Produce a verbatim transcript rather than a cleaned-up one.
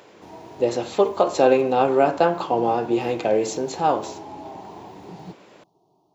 There is a food court selling Navratan Korma behind Garrison's house